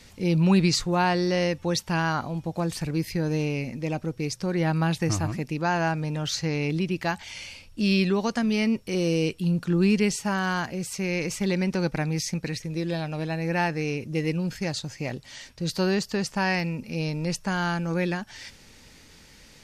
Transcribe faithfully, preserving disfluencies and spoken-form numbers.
eh, muy visual, eh, puesta un poco al servicio de, de la propia historia, más desadjetivada, uh-huh. menos eh, lírica. Y luego también eh, incluir esa, ese, ese elemento que para mí es imprescindible en la novela negra de, de denuncia social. Entonces todo esto está en, en esta novela.